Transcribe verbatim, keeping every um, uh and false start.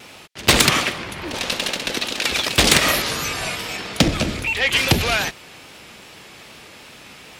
Taking the flag.